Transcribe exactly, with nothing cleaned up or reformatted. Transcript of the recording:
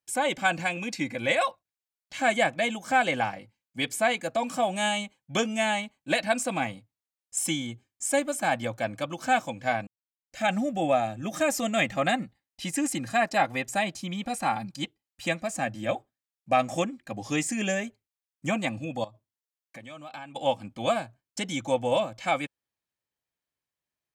ใช้ผ่านทางมือถือกันแล้วถ้าอยากได้ลูกค้าหลายๆเว็บไซต์ก็ต้องเข้าง่ายเบิ่งง่ายและทันสมัย สี่ ใช้ภาษาเดียวกันกับลูกค้าของท่านท่านรู้บ่ว่าลูกค้าส่วนน้อยเท่านั้นที่ซื้อสินค้าจากเว็บไซต์ที่มีภาษาอังกฤษเพียงภาษาเดียวบางคนก็บ่เคยซื้อเลยย้อนหยังรู้บ่ก็ย้อนว่าอ่านบ่ออกหั่นตัวจะดีกว่าบ่ถ้าเว็บ